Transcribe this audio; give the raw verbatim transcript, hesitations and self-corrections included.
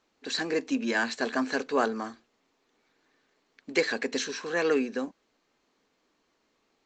tu sangre tibia hasta alcanzar tu alma. Deja que te susurre al oído